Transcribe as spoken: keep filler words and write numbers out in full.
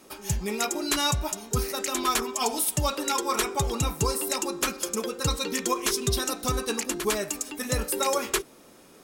Ninga ku napa u hlata marum a wu squat na ku rapa una voice ya ku drip no ku teka so dibo i ximchela toilet no ku gwet the lyrics ta we